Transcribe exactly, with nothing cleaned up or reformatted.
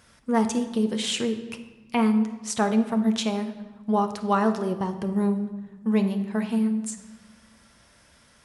Letty gave a shriek and, starting from her chair, walked wildly about the room, wringing her hands.